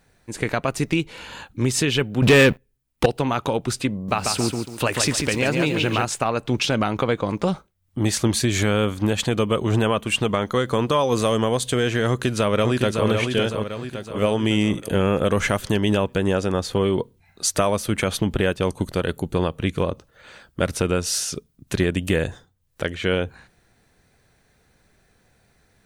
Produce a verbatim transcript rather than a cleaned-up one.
kapacity. Myslíš, že bude potom, ako opustí Basu, flexiť s peniazmi, že má stále tučné bankové konto? Myslím si, že v dnešnej dobe už nemá tučné bankové konto, ale zaujímavosťou je, že ho keď zavreli, keď tak zavreli, on ešte zavreli, tak veľmi uh, rošafne míňal peniaze na svoju stále súčasnú priateľku, ktoré kúpil napríklad Mercedes triedy G. Takže